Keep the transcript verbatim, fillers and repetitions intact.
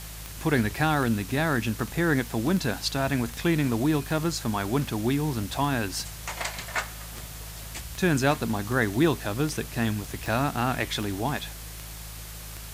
putting the car in the garage and preparing it for winter, starting with cleaning the wheel covers for my winter wheels and tyres. Turns out that my grey wheel covers that came with the car are actually white.